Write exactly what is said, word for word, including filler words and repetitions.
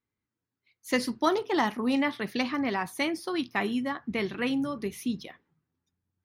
Se supone que las ruinas reflejan el ascenso y caída del reino de Silla.